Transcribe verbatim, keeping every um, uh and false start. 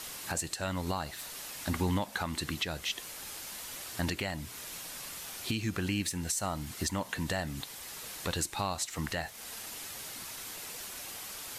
has eternal life and will not come to be judged. And again, he who believes in the Son is not condemned, but has passed from death